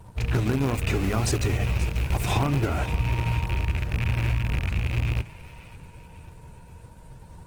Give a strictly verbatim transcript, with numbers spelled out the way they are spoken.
glimmer of curiosity, of hunger.